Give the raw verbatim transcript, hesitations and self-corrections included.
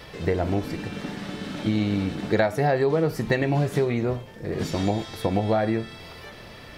de la música. Y gracias a Dios, bueno, sí tenemos ese oído, eh, somos, somos varios.